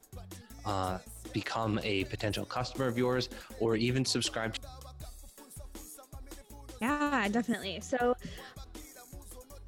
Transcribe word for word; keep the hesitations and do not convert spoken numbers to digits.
uh, become a potential customer of yours or even subscribe to? Yeah, definitely. So